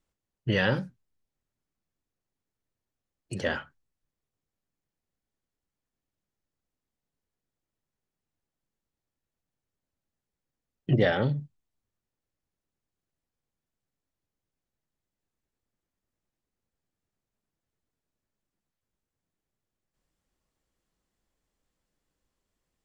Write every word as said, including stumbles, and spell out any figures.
Ya, ya. Ya,